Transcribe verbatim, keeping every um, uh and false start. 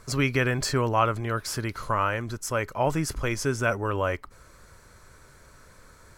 as we get into a lot of New York City crimes, it's like all these places that were like